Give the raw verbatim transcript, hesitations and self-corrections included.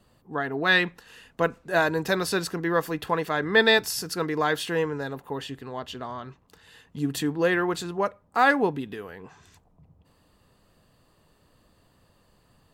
right away. But uh, Nintendo said it's going to be roughly twenty-five minutes. It's going to be live stream, and then, of course, you can watch it on YouTube later, which is what I will be doing.